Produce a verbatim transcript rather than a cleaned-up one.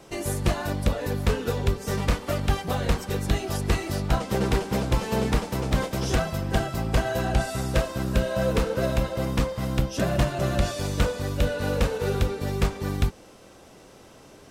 Ist der Teufel los? Meins geht's richtig ab.